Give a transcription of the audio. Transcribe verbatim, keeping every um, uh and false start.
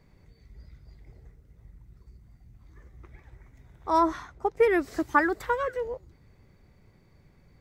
아, 커피를 발로 차가지고.